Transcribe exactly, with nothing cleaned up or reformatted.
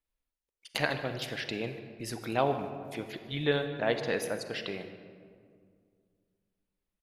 Ich kann einfach nicht verstehen, wieso Glauben für viele leichter ist als Verstehen.